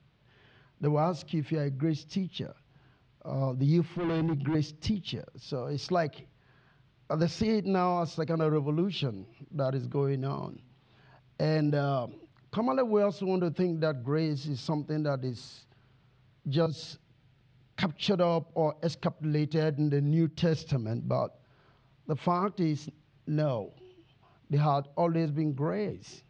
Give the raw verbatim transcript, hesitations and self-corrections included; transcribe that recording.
They will ask you if you're a grace teacher. Uh, do you follow any grace teacher? So it's like, uh, they see it now as a kind of revolution that is going on. And uh, commonly we also want to think that grace is something that is just captured up or encapsulated in the New Testament. But the fact is, no. There had always been grace.